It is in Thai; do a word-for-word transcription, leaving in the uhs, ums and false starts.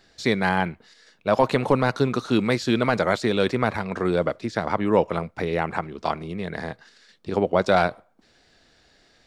เสียนานแล้วก็เข้มข้นมากขึ้นก็คือไม่ซื้อน้ำมันจากรัสเซียเลยที่มาทางเรือแบบที่สหภาพยุโรปกำลังพยายามทำอยู่ตอนนี้เนี่ยนะฮะที่เขาบอกว่าจะ